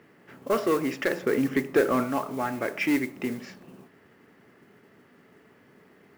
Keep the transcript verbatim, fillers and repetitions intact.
Also, his threats were inflicted on not one but three victims.